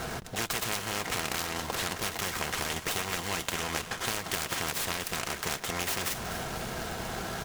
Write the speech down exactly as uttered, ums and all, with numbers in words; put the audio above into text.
ยุทธทหารผ่านทางหลอกทางภาคใต้ของไทยเพียงหนึ่งร้อยกิโลเมตรห่างจากหาดทรายตากอากาศที่มีเส้น